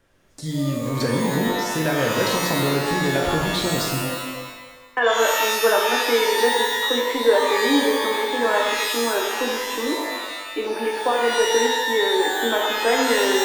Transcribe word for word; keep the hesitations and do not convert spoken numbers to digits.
Qui vous anime, vous, c'est la réalisation, semblerait-il, et la production aussi. Alors euh, voilà, moi c'est déjà je suis productrice de la série, je suis engagée dans la section euh, production, et donc les trois réalisateurs qui, euh, qui m'accompagnent. Euh,